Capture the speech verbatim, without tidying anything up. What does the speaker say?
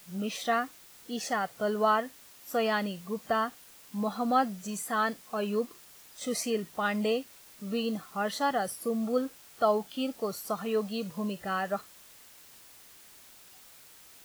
मिश्रा, ईशा तलवार, सयानी गुप्ता, मोहम्मद जिशान अयुब, सुशील पाण्डे, विन हर्ष र सुम्बुल तौकिरको सहयोगी भूमिका रह